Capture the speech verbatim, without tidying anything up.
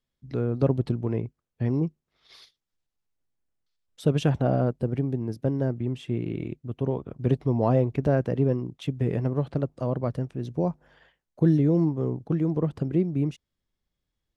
ضربة البنية. فاهمني؟ بص يا باشا، احنا التمرين بالنسبة لنا بيمشي بطرق برتم معين كده تقريبا شبه. احنا بنروح تلات او اربع ايام في الاسبوع. كل يوم كل يوم بروح تمرين بيمشي